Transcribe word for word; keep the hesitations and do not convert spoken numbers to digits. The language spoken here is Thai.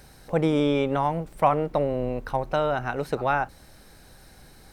พอดีน้องฟรอนต์ตรงเคาน์เตอร์ฮะรู้สึกว่า